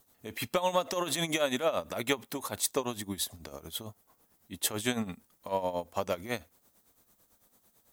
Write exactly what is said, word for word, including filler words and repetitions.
예, 빗방울만 떨어지는 게 아니라 낙엽도 같이 떨어지고 있습니다. 그래서 이 젖은 어, 바닥에